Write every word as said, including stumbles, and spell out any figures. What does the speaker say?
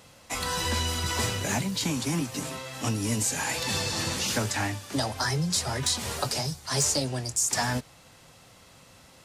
But I didn't change anything on the inside. Showtime. No, I'm in charge, okay? I say when it's time.